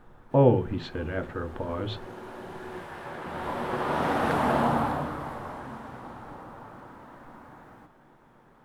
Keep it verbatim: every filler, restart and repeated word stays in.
"Oh," he said after a pause.